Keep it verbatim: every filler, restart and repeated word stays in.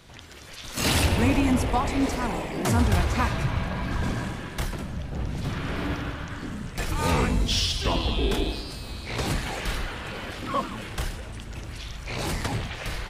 Radiant's bottom tower is under attack. Unstoppable.